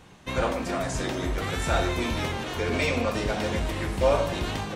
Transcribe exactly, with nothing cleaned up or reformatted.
però continuano ad essere quelli più apprezzati, quindi per me uno dei cambiamenti più forti